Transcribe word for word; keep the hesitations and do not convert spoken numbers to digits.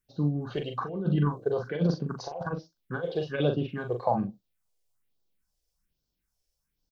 du für die Kohle, die du, für das Geld, das du bezahlt hast, wirklich relativ viel bekommen.